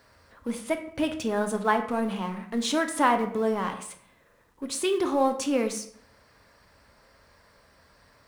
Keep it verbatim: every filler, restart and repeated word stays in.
with thick pigtails of light brown hair and short-sighted blue eyes, which seemed to hold tears.